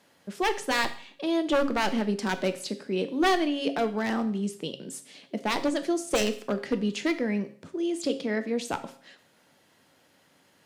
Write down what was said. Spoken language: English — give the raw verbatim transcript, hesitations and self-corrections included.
reflects that, and joke about heavy topics to create levity around these themes. If that doesn't feel safe or could be triggering, please take care of yourself.